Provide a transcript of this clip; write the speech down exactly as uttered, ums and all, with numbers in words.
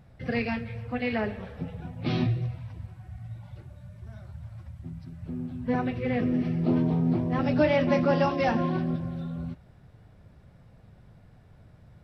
Entregan con el alma. Déjame quererte, déjame quererte, Colombia.